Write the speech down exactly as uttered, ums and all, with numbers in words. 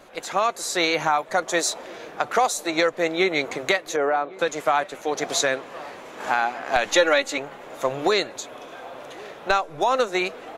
It's hard to see how countries across the European Union can get to around thirty-five to forty percent uh, uh, generating from wind. Now, one of the